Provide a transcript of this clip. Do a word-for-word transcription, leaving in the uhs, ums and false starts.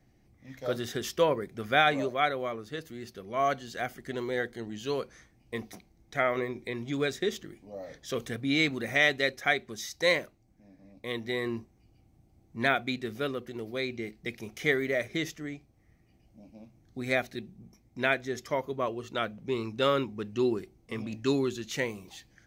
because okay. it's historic. The value right. of Idlewild history is the largest African-American resort in town in, in U S history. Right. So to be able to have that type of stamp mm-hmm. and then not be developed in a way that they can carry that history, mm-hmm. we have to not just talk about what's not being done, but do it and mm-hmm. be doers of change.